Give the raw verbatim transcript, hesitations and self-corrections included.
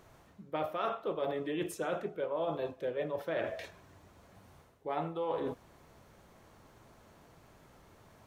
va fatto, vanno indirizzati però nel terreno fertile. Quando il